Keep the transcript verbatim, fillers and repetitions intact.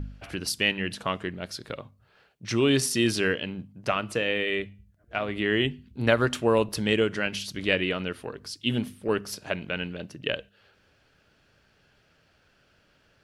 after the Spaniards conquered Mexico. Julius Caesar and Dante Alighieri never twirled tomato-drenched spaghetti on their forks. Even forks hadn't been invented yet.